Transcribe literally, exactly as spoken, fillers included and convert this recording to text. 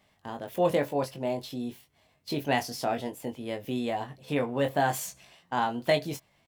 uh, the fourth Air Force Command Chief, Chief Master Sergeant Cynthia Villa, here with us. Um, thank you